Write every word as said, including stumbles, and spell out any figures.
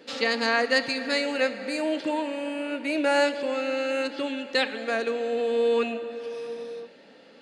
الشهادة فينبئكم بما كنتم تعملون.